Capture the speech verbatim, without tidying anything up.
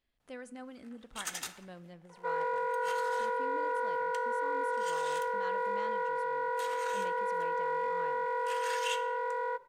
There was no one in the department at the moment of his arrival, but a few minutes later he saw Mister Waller come out of the manager's room and make his way down the aisle.